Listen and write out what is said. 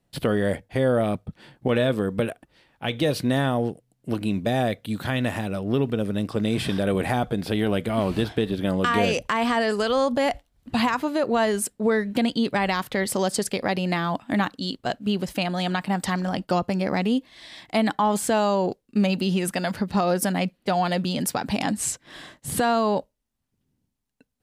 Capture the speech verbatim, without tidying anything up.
throw your hair up, whatever. But I guess now, looking back, you kind of had a little bit of an inclination that it would happen. So you're like, oh, this bitch is going to look I, good. I had a little bit. Half of it was, we're going to eat right after, so let's just get ready now. Or not eat, but be with family. I'm not going to have time to like go up and get ready. And also, maybe he's going to propose and I don't want to be in sweatpants. So